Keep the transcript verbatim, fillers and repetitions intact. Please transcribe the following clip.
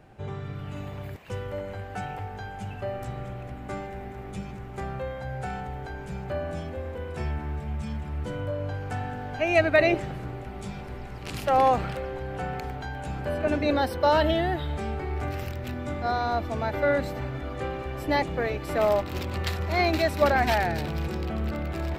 Hey everybody, so it's gonna be my spot here uh, for my first snack break. So, and guess what I have?